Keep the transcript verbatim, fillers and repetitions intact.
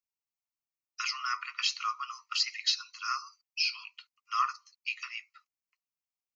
És un arbre que es troba en el Pacífic central, sud, nord i Carib.